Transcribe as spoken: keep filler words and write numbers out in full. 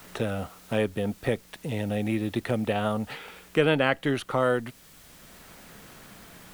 uh, I had been picked and I needed to come down, get an actor's card,